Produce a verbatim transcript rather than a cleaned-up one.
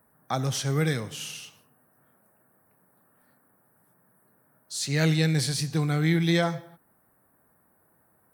a los hebreos. Si alguien necesita una Biblia,